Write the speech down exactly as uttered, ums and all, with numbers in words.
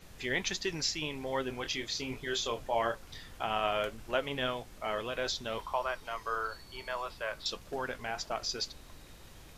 If you're interested in seeing more than what you've seen here so far, uh, let me know or let us know. Call that number, email us at support at mass dot system.